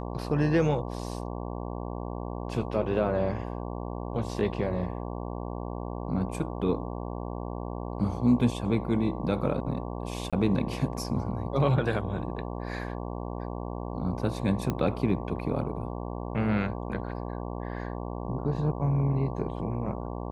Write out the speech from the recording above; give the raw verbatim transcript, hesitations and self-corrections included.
それでも、ちょっとあれだね。落ちていきやね。まあちょっと、まあ、本当にしゃべくりだからね、しゃべんなきゃつまんない。そうだよ、マジで。まあ、確かにちょっと飽きる時はあるわ。うん。なんか、昔の番組で言ったらそんな、